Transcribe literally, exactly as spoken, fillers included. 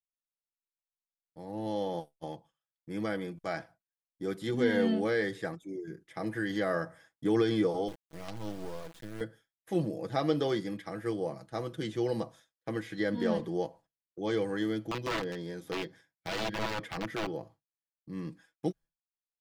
哦哦，明白明白。有机会我嗯也想去尝试一下儿游轮游。然后我其实父母他们都已经尝试过了，他们退休了嘛，他们时间比较嗯多。我有时候因为工作的原因，所以还一直没有尝试过。嗯。